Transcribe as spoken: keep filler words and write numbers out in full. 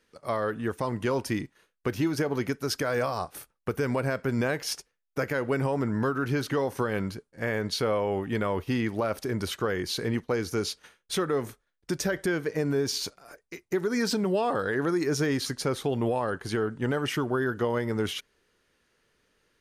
are you're found guilty, but he was able to get this guy off. But then what happened next? That guy went home and murdered his girlfriend. And so, you know, he left in disgrace. And he plays this sort of detective in this. Uh, it, it really is a noir. It really is a successful noir because you're you're never sure where you're going. And there's